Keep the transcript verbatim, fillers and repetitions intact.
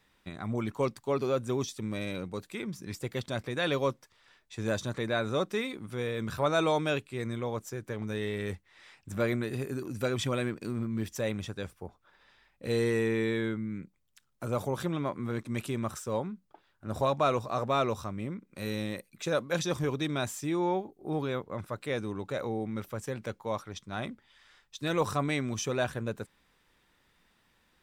אמרו לי, כל, כל תעודת זהות שאתם בודקים, להסתכל שנת לידה, לראות שזה השנת לידה הזאת, ומכוונה לא אומר, כי אני לא רוצה יותר מדי דברים, דברים שאולי מבצעים לשתף פה. אז אנחנו הולכים ומקימים מחסום, אנחנו ארבעה, ארבעה לוחמים, איך שאנחנו יורדים מהסיור, אורי המפקד, הוא, לוקח, הוא מפצל את הכוח לשניים, שני לוחמים הוא שולח עמדת